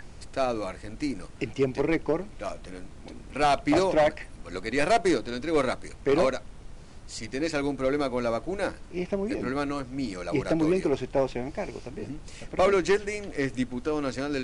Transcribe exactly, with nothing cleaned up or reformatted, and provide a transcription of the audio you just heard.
Estado argentino. En tiempo récord. Claro, te lo, rápido. Lo querías rápido, te lo entrego rápido. Pero, ahora, si tenés algún problema con la vacuna, está muy bien. El problema no es mío, laboratorio. Y está muy bien que los estados se hagan cargo también. Uh-huh. Pablo Yeldin es diputado nacional del